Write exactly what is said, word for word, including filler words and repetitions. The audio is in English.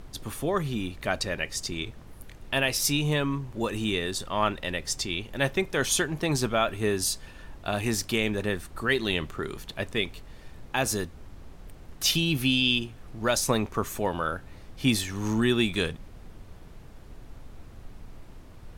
before he got to N X T, and I see him what he is on N X T, and I think there are certain things about his uh, his game that have greatly improved. I think as a T V wrestling performer, he's really good.